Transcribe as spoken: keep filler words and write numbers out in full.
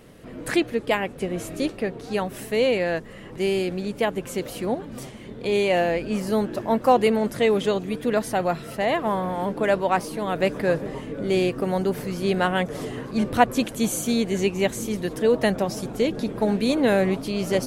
Triple caractéristique qui en fait euh, des militaires d'exception. Et euh, ils ont encore démontré aujourd'hui tout leur savoir-faire en, en collaboration avec euh, les commandos fusiliers marins. Ils pratiquent ici des exercices de très haute intensité qui combinent euh, l'utilisation